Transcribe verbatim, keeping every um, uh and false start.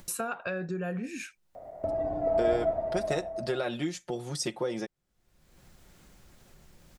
Ça, euh, de la luge? Euh, peut-être. De la luge, pour vous, c'est quoi exactement?